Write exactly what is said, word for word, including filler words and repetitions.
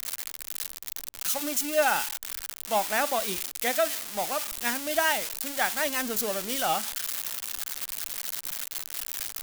เขาไม่เชื่อบอกแล้วบอกอีกแกก็บอกว่างานไม่ได้คุณอยากได้งานสวยๆแบบนี้เหรอ